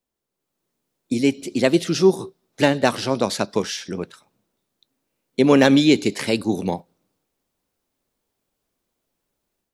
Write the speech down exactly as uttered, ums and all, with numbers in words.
il, est, il avait toujours plein d'argent dans sa poche, l'autre. Et mon ami était très gourmand.